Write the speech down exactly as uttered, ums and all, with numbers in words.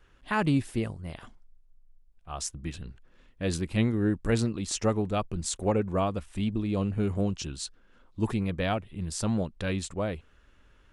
"How do you feel now?" asked the bittern, as the kangaroo presently struggled up and squatted rather feebly on her haunches, looking about in a somewhat dazed way.